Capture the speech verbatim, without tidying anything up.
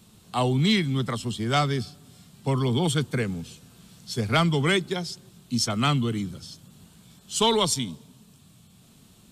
a unir nuestras sociedades por los dos extremos, cerrando brechas y sanando heridas. Solo así